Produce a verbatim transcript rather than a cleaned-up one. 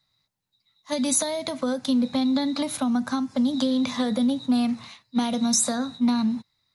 Her desire to work independently from a company gained her the nickname Mademoiselle None.